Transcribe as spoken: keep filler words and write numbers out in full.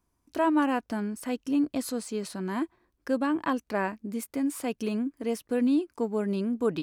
ट्रामाराथन cycling एस'सिएशना गोबां ultra distance cycling रेसफोरनि गबर्निं बडी।